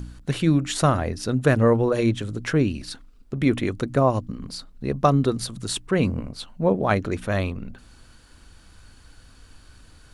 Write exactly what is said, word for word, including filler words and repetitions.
The huge size and venerable age of the trees, the beauty of the gardens, the abundance of the springs were widely famed.